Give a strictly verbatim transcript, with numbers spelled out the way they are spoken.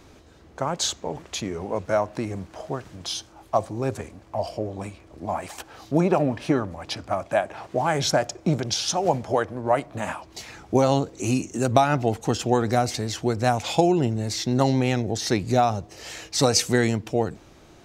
God spoke to you about the importance of living a holy life. We don't hear much about that. Why is that even so important right now? Well, he, the Bible, of course, the Word of God says, without holiness, no man will see God. So that's very important.